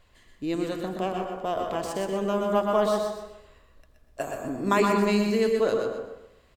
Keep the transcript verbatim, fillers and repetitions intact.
Íamos então para, para, para a serra, andávamos lá quase mais de meio dia